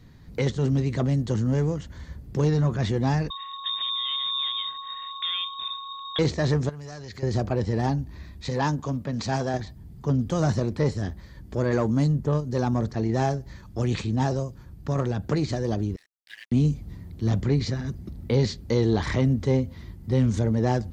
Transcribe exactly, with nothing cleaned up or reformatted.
Estos medicamentos nuevos pueden ocasionar estas enfermedades que desaparecerán, serán compensadas con toda certeza por el aumento de la mortalidad originado por la prisa de la vida. Para mí, la prisa es el agente de enfermedad